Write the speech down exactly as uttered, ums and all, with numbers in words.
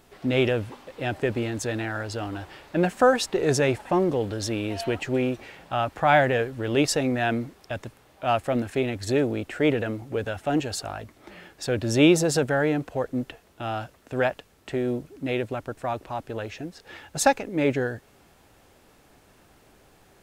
native amphibians in Arizona. And the first is a fungal disease, which we, uh, prior to releasing them at the, uh, from the Phoenix Zoo, we treated them with a fungicide. So disease is a very important uh, threat to native leopard frog populations. A second major